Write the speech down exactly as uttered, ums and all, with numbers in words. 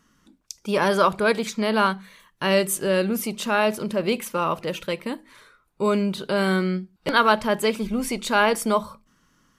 die also auch deutlich schneller als äh, Lucy Charles unterwegs war auf der Strecke. Und ähm, aber tatsächlich Lucy Charles noch